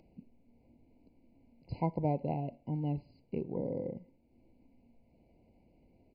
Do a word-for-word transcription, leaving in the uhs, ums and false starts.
talk about that unless it were